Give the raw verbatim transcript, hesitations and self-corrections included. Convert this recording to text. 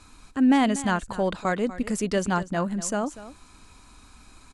A man is not cold-hearted because he does not know himself.